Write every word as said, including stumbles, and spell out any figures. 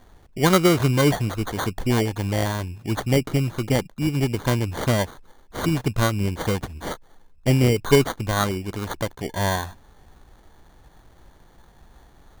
One of those emotions with the superior demand, which make him forget even to defend himself, seized upon the insurgents, and they approached the body with respectful awe.